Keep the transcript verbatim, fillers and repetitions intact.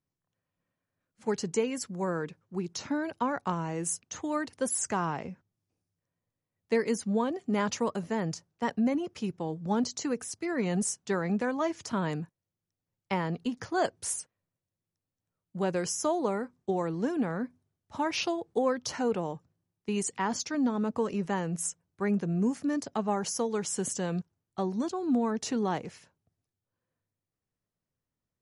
For today's word, we turn our eyes toward the sky. There is one natural event that many people want to experience during their lifetime: an eclipse. Whether solar or lunar, partial or total, these astronomical events bring the movement of our solar system a little more to life.